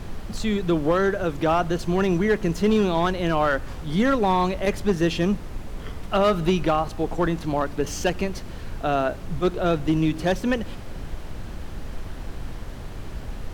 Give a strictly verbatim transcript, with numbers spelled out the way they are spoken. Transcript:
to the Word of God this morning. We are continuing on in our year-long exposition of the Gospel according to Mark, the second uh, book of the New Testament.